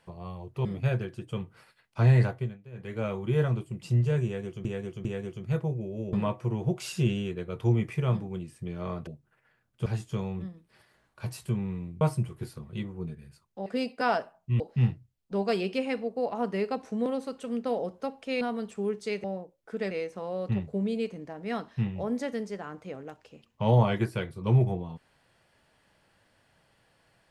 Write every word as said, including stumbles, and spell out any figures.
아, 어떤 음, 해야 될지 좀 방향이 잡히는데 내가 우리 애랑도 좀 진지하게 이야기를 좀 이야기를 좀 이야기를 좀 해보고 좀 음, 앞으로 혹시 내가 도움이 필요한 음, 부분이 있으면 좀 다시 좀 음. 같이 좀 봤으면 좋겠어. 이 부분에 대해서. 어, 그러니까 음, 음, 너가 얘기해보고, 아, 내가 부모로서 좀 더 어떻게 하면 좋을지, 어, 그래 대해서 더 음, 고민이 된다면 음. 언제든지 나한테 연락해. 어, 알겠어, 알겠어. 너무 고마워.